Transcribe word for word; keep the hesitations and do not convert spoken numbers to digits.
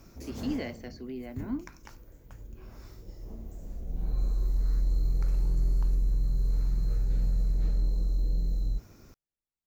exigida esa subida, ¿no?